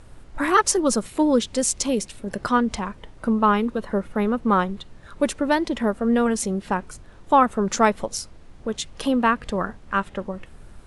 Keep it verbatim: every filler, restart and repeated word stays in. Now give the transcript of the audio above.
Perhaps it was a foolish distaste for the contact, combined with her frame of mind, which prevented her from noticing facts far from trifles, which came back to her afterward.